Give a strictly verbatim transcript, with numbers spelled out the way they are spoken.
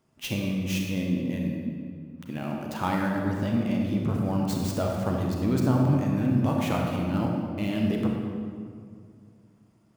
change in, in you know, attire and everything, and he performed some stuff from his newest album, and then Buckshot came out, and they